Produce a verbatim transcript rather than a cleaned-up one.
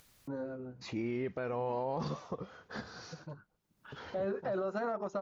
Eh, Sì, però... E, e lo sai la cosa